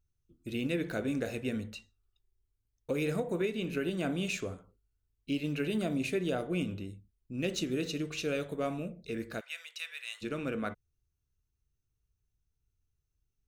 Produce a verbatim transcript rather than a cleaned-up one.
riine ebika bingahe by'emiti. Oihireho kuba irindiro ry'enyamaishwa, irindiro ry'enyamaishwa erya Bwindi n'ekibira ekirikukirayo kubamu ebika by'emiti ebirengire omuri magana